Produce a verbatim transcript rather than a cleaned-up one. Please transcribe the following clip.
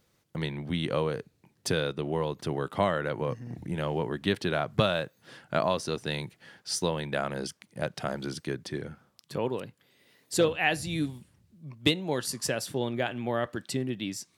I mean, we owe it to the world to work hard at what, mm-hmm. you know, what we're gifted at. But I also think slowing down is at times is good too. Totally. So as you've been more successful and gotten more opportunities,